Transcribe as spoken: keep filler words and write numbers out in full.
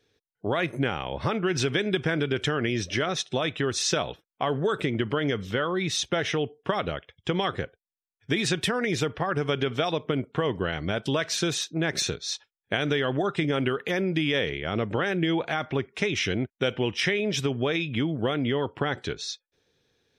Right now, hundreds of independent attorneys just like yourself are working to bring a very special product to market. These attorneys are part of a development program at LexisNexis, and they are working under N D A on a brand new application that will change the way you run your practice.